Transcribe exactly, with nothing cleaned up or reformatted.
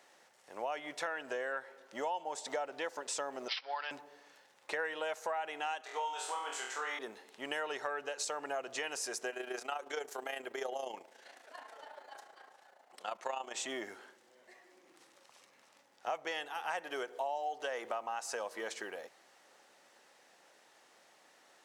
And while you turned there, you almost got a different sermon this morning. Carrie left Friday night to go on this women's retreat, and you nearly heard that sermon out of Genesis, that it is not good for man to be alone. I promise you. I've been, I had to do it all day by myself yesterday.